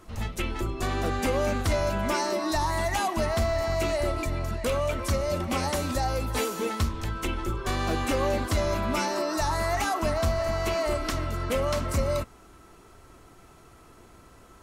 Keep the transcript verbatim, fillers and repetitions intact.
Don't take my light away. Don't take my light away. Don't take my light away. Don't take